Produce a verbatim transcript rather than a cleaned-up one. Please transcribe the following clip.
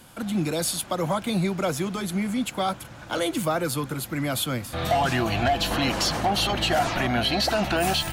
de ingressos para o Rock in Rio Brasil dois mil e vinte e quatro, além de várias outras premiações. Oreo e Netflix vão sortear prêmios instantâneos